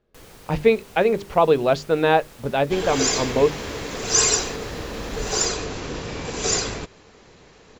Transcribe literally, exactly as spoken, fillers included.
I think I think it's probably less than that, but I think I'm, I'm most...